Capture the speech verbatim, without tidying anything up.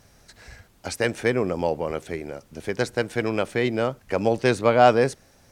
Estem fent una molt bona feina. De fet, estem fent una feina que moltes vegades